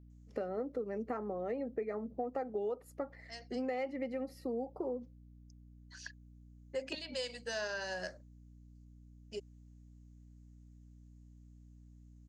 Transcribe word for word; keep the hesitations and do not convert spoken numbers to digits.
tanto, mesmo tamanho, pegar um conta-gotas pra, é, né, dividir um suco. Tem aquele meme da...